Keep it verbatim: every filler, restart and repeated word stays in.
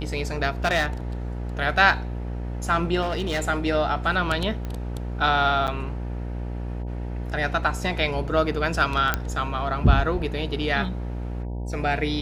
iseng-iseng daftar ya. Ternyata sambil ini ya, sambil apa namanya, um, ternyata tasnya kayak ngobrol gitu kan sama sama orang baru gitu ya. Jadi ya hmm. sembari